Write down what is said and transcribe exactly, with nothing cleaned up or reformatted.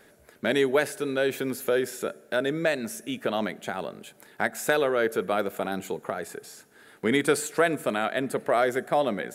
Many Western nations face an immense economic challenge, accelerated by the financial crisis. We need to strengthen our enterprise economies